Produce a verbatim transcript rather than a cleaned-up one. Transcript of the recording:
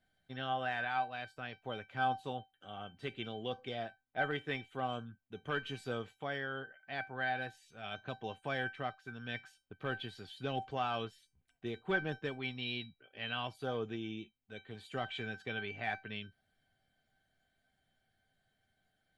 all that out last night for the council, um, taking a look at everything from the purchase of fire apparatus, uh, a couple of fire trucks in the mix, the purchase of snow plows, the equipment that we need, and also the the construction that's going to be happening.